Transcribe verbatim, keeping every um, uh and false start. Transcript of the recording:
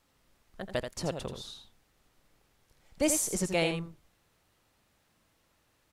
and pet turtles. This is a game